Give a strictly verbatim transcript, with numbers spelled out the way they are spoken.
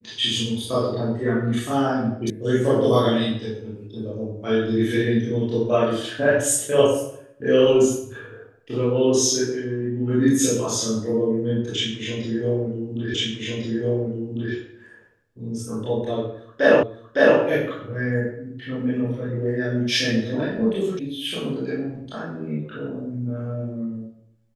Ci sono stato tanti anni fa in cui ricordo vagamente, perché ti ho dato un paio di riferimenti molto vaghi, est e os e ovest, tra Mos e Immobirizia passano probabilmente cinquecento chilometri, quindi cinquecento chilometri, quindi quindi sta un po' ta però però ecco, ehm, più o meno fra i due anni cento, ma è molto ci sono delle montagne con